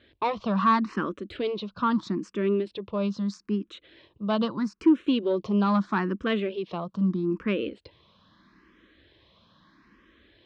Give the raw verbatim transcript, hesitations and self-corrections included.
Arthur had felt a twinge of conscience during Mister Poyser's speech, but it was too feeble to nullify the pleasure he felt in being praised.